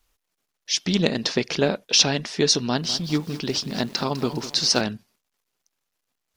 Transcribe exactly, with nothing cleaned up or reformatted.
Spieleentwickler scheint für so manchen Jugendlichen ein Traumberuf zu sein.